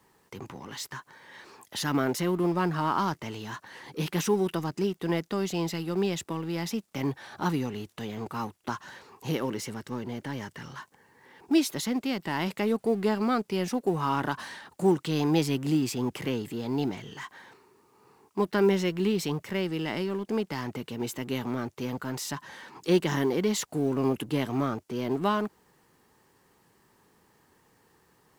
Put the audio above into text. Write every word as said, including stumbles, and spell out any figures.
puolesta. Saman seudun vanhaa aatelia, ehkä suvut ovat liittyneet toisiinsa jo miespolvia sitten avioliittojen kautta, he olisivat voineet ajatella. Mistä sen tietää, ehkä joku Germanttien sukuhaara kulkee Méséglisin kreivien nimellä. Mutta Méséglisin kreivillä ei ollut mitään tekemistä Germanttien kanssa, eikä hän edes kuulunut Germanttien, vaan